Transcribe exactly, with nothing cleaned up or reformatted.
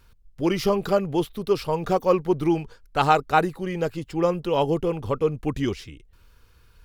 পরিসংখ্যান বস্তুত সংখ্যাকল্পদ্রুম, তাহার কারিকুরি নাকি চূড়ান্ত অঘটন ঘটন পটীয়সী